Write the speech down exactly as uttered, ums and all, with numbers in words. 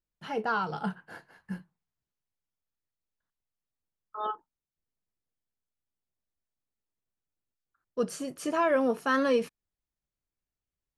太大了。我其其他人我翻了一。